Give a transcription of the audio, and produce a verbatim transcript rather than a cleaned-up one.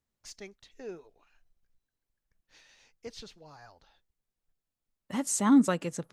extinct too. It's just wild. That sounds like it's a